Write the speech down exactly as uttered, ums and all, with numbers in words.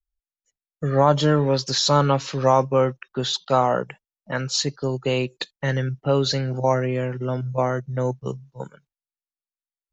Roger was the son of Robert Guiscard and Sikelgaita, an imposing warrior Lombard noblewoman.